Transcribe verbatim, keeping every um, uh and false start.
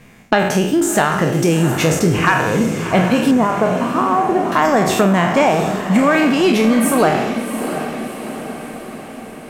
By taking stock of the day you've just inhabited and picking out the positive highlights from that day, you're engaging in selecting